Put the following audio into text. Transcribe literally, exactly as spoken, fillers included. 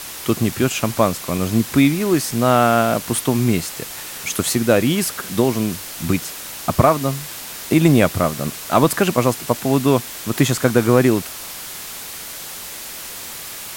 тот не пьет шампанского. Оно же не появилось на пустом месте, что всегда риск должен быть оправдан или не оправдан. А вот скажи, пожалуйста, по поводу... Вот ты сейчас, когда говорил...